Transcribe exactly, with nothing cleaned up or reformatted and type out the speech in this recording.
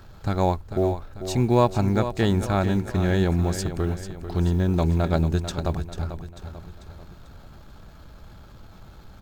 다가왔고 친구와 반갑게 인사하는 그녀의 옆모습을 군인은 넋나간 듯 쳐다봤다.